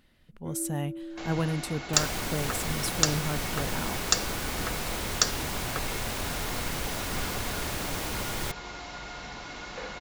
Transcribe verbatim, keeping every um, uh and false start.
will say, I went into a dark place and it was really hard to get out.